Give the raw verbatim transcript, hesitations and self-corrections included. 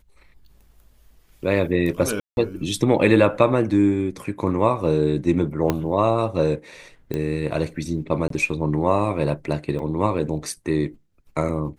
Là, il y avait, parce Ouais, qu'en fait, euh, justement, elle, elle a pas mal de trucs en noir, euh, des meubles en noir, euh, euh, à la cuisine, pas mal de choses en noir, et la plaque, elle est en noir, et donc c'était un